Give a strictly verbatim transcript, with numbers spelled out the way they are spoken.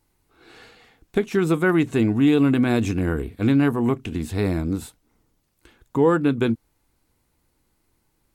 Pictures of everything, real and imaginary, and he never looked at his hands. Gordon had been